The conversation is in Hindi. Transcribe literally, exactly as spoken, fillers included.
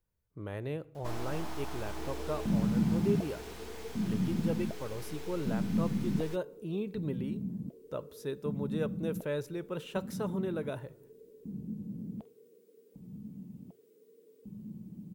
मैंने ऑनलाइन एक लैपटॉप का ऑर्डर तो दे दिया, लेकिन जब एक पड़ोसी को लैपटॉप की जगह ईंट मिली, तब से तो मुझे अपने फैसले पर शक सा होने लगा है।